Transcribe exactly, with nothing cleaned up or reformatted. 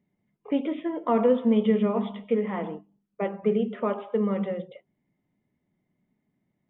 Peterson orders Major Ross to kill Harry, but Billy thwarts the murder's death.